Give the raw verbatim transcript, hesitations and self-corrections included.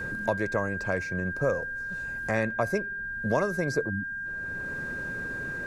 object orientation in Perl. And I think one of the things that